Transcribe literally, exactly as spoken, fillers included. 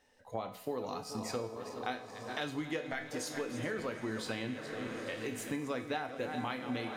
quad four loss. And so as we get back to splitting hairs, like we were saying, it's things like that that might make